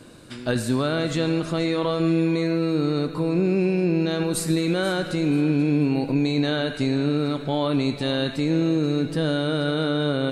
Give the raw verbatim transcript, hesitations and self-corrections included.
أزواجا خيرا منكن مسلمات مؤمنات قانتات تائبات